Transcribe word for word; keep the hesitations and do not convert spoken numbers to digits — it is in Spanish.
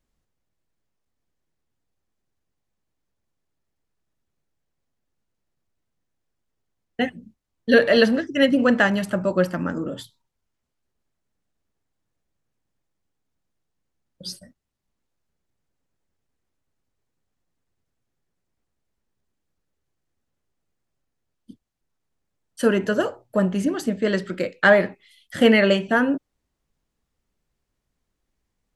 ¿Eh? Lo- Los hombres que tienen cincuenta años tampoco están maduros. No sé. Sobre todo, cuantísimos infieles, porque, a ver, generalizando,